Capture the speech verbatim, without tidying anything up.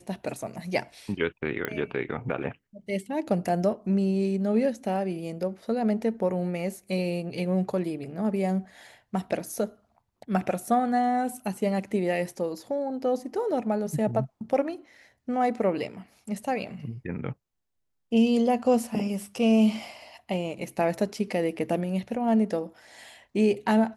estas personas. Ya. Yo te digo, yo te digo, dale. Te estaba contando, mi novio estaba viviendo solamente por un mes en, en un coliving, ¿no? Habían más perso- más personas, hacían actividades todos juntos y todo normal, o sea, Ujú. pa- por mí no hay problema, está bien. Entiendo. Y la cosa es que eh, estaba esta chica de que también es peruana y todo. Y a-